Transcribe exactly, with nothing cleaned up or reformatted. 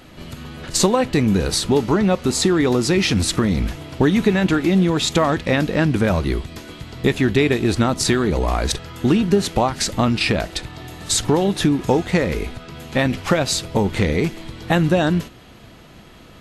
Selecting this will bring up the serialization screen, where you can enter in your start and end value. If your data is not serialized, leave this box unchecked. Scroll to OK and press OK, and then